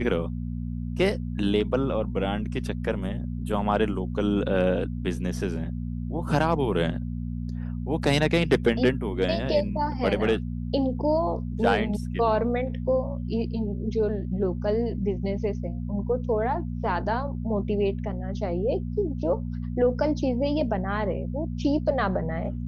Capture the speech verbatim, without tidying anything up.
रहे हो कि लेबल और ब्रांड के चक्कर में जो हमारे लोकल बिजनेसेस हैं वो खराब हो रहे हैं, वो कहीं ना कहीं डिपेंडेंट हो गए हैं इन बड़े बड़े इनको गवर्नमेंट को इ, इन जो लोकल बिजनेसेस हैं उनको थोड़ा ज्यादा मोटिवेट करना चाहिए कि जो लोकल चीजें ये बना रहे वो चीप ना बनाए।